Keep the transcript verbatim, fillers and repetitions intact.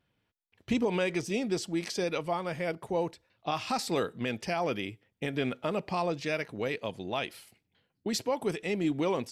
People magazine this week said Ivana had, quote, a hustler mentality and an unapologetic way of life. We spoke with Amy Wilentz